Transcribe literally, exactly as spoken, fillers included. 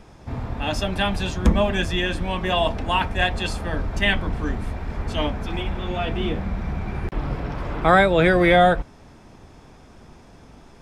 Uh, sometimes as remote as he is, we want to be able to lock that just for tamper-proof. So it's a neat little idea. All right, well, here we are.